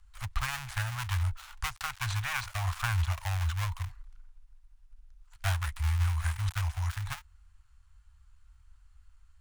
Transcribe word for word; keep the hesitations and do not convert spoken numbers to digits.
a plain family dinner, but tough as it is, our friends are always welcome. I reckon you know Hillsdale, Washington.